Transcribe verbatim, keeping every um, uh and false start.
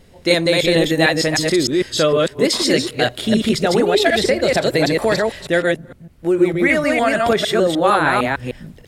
damnation in that sense too. So this is a, a key piece. Now, when we start to say those types of things, of course, there are, we really want to push the why.